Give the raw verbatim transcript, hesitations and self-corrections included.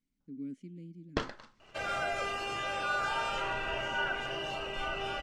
The worthy lady laughed.